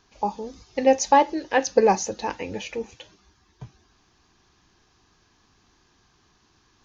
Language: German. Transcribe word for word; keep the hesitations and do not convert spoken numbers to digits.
in der zweiten als belasteter eingestuft.